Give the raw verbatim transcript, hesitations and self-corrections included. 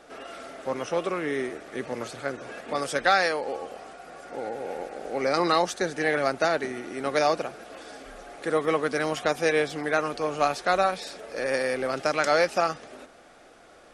por nosotros y, y por nuestra gente. Cuando se cae o, o, o le dan una hostia se tiene que levantar y, y no queda otra. Creo que lo que tenemos que hacer es mirarnos todos a las caras, eh, levantar la cabeza